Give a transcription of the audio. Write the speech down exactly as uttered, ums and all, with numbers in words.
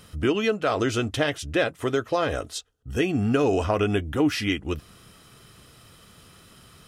billion dollars in tax debt for their clients. They know how to negotiate with